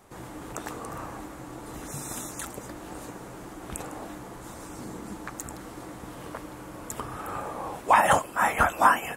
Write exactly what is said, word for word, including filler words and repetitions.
Wild man lion.